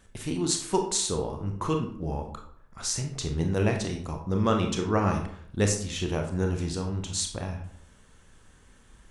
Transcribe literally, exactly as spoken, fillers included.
If he was footsore and couldn't walk, I sent him in the letter he got the money to ride, lest he should have none of his own to spare.